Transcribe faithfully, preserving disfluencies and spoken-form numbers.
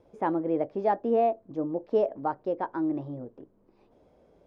सामग्री रखी जाती है जो मुख्य वाक्य का अंग नहीं होती।